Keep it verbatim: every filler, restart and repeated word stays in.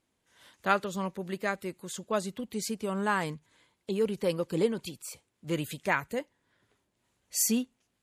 Tra l'altro sono pubblicate su quasi tutti i siti online e io ritengo che le notizie verificate si